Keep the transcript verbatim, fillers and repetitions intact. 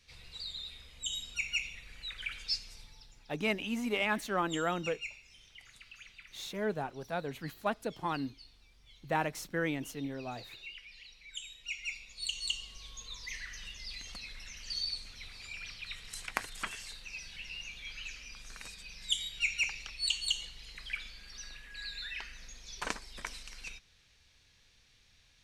Again, easy to answer on your own, but share that with others. Reflect upon that experience in your life.